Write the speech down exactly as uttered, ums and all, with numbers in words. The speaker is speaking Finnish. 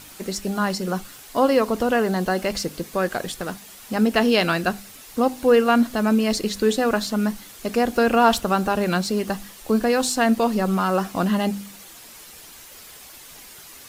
tietysti naisilla, oli joko todellinen tai keksitty poikaystävä. Ja mitä hienointa, loppuillan tämä mies istui seurassamme ja kertoi raastavan tarinan siitä, kuinka jossain Pohjanmaalla on hänen